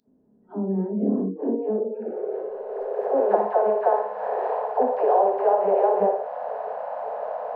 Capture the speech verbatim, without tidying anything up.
Oppi alt, ja, det, ja, det.